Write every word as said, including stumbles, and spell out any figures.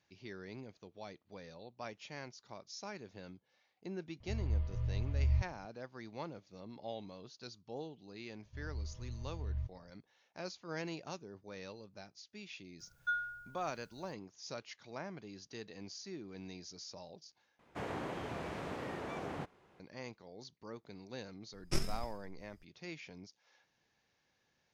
hearing of the White Whale, by chance caught sight of him, in the beginning of the thing they had, every one of them, almost as boldly and fearlessly lowered for him, as for any other whale of that species. But at length such calamities did ensue in these assaults, and ankles, broken limbs, or devouring amputations,